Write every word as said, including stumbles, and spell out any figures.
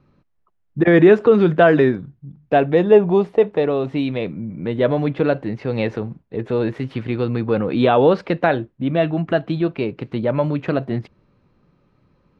Deberías consultarles. Tal vez les guste, pero sí, me, me llama mucho la atención eso. Eso, ese chifrijo es muy bueno. ¿Y a vos qué tal? Dime algún platillo que, que te llama mucho la atención.